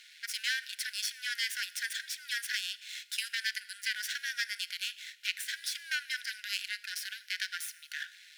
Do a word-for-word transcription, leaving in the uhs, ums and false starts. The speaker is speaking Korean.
하지만 이천이십 년에서 이천삼십 년 사이 기후변화 등 문제로 사망하는 이들이 백삼십만 명 정도에 이를 것으로 내다봤습니다.